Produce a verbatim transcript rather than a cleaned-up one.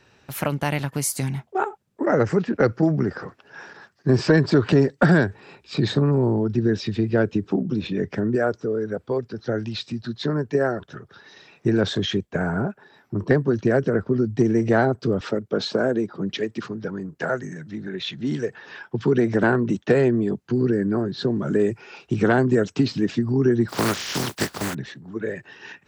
affrontare la questione? Ma guarda, forse dal pubblico, nel senso che si sono diversificati i pubblici, è cambiato il rapporto tra l'istituzione teatro e la società. Un tempo il teatro era quello delegato a far passare i concetti fondamentali del vivere civile, oppure i grandi temi, oppure no, insomma le, i grandi artisti, le figure riconosciute come le figure